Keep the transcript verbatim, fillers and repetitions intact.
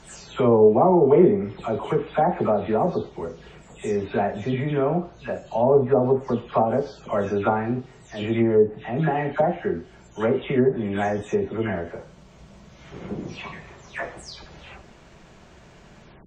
So while we're waiting, a quick fact about JavaSport is that did you know that all of JavaSport's products are designed, engineered, and manufactured right here in the United States of America?